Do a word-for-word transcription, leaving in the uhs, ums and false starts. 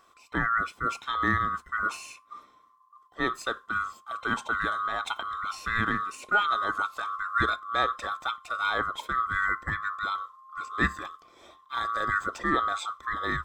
Stairs first came in, and of course, except as there's to get a match, I mean, the city, the squad, and everything, we really met that up to the Irish thing, the old baby blood, is Lisa, and then he's a T M S and